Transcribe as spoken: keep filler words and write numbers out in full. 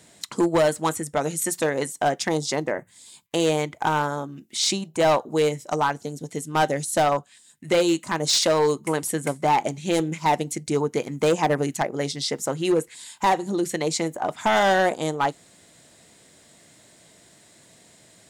who was once his brother. His sister is uh, transgender, and um, she dealt with a lot of things with his mother. So they kind of showed glimpses of that and him having to deal with it. And they had a really tight relationship. So he was having hallucinations of her and like